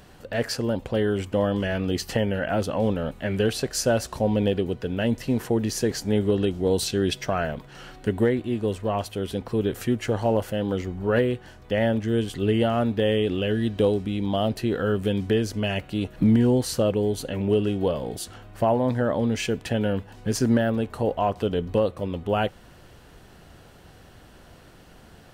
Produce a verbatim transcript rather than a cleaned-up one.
excellent players during Manly's tenure as owner, and their success culminated with the nineteen forty-six Negro League World Series triumph. The Great Eagles rosters included future Hall of Famers Ray Dandridge, Leon Day, Larry Doby, Monty Irvin, Biz Mackey, Mule Suttles, and Willie Wells. Following her ownership tenure, Missus Manley co-authored a book on the black